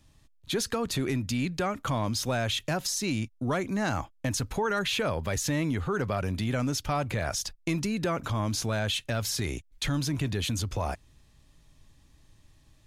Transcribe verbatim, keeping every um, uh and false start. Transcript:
Just go to Indeed.com slash FC right now and support our show by saying you heard about Indeed on this podcast. Indeed.com slash FC. Terms and conditions apply.